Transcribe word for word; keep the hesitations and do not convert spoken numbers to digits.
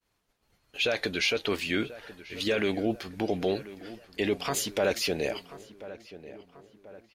Jacques de Châteauvieux, via le groupe Bourbon, est le principal actionnaire.